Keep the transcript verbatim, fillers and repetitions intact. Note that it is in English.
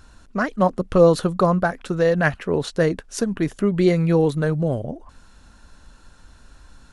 Might not the pearls have gone back to their natural state simply through being yours no more?